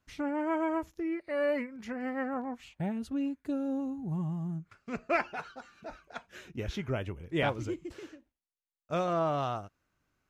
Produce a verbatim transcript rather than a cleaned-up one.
of the angels as we go on. Yeah, she graduated. Yeah, that was it. uh